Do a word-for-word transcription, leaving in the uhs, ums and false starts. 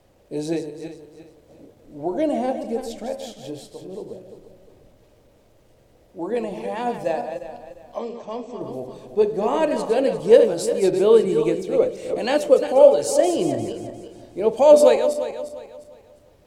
is that we're going to have to get stretched just a little bit. We're going to have that uncomfortable, but God is going to give us the ability to get through it. And that's what Paul is saying. You know, Paul's like,